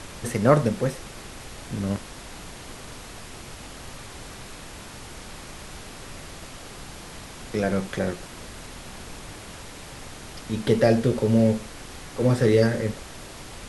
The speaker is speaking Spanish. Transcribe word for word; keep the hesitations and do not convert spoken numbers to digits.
Es en orden, pues. No. Claro, claro. ¿Y qué tal tú? ¿Cómo, cómo sería?